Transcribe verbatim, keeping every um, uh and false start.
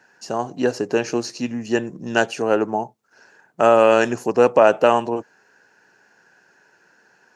Ça, il y a certaines choses qui lui viennent naturellement. Euh, il ne faudrait pas attendre